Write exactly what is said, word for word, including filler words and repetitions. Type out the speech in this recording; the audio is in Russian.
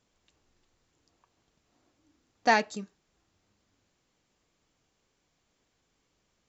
таки